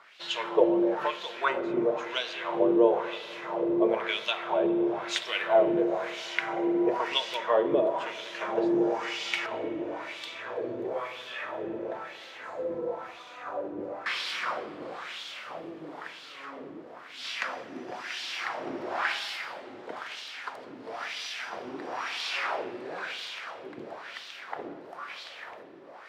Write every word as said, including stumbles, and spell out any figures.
sort of I've got way too much resin on my roll. I'm going to go that way and spread it out a bit. If I've not got very much, I'm going to come this way.